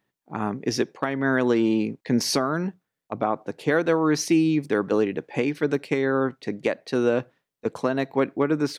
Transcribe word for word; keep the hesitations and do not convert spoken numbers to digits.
Um, is it primarily concern about the care they will receive, their ability to pay for the care, to get to the, the clinic? What what are the